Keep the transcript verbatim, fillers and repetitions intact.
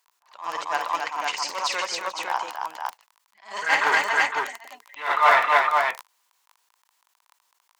on the unconscious. What's your take, what's your take on that? Very good, very good. Yeah, go ahead, go ahead, go ahead.